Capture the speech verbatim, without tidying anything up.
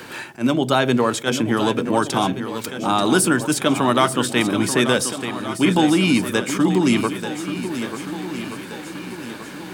And then we'll dive into our discussion here a little bit more, Tom. Uh, listeners, this comes from our doctrinal statement. We say this: we believe that true believer.